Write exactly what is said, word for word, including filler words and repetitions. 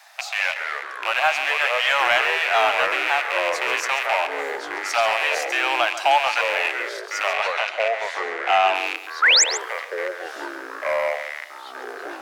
But it has been a year already, uh, nothing happened to me so far. So he's still like taller than me. So, um,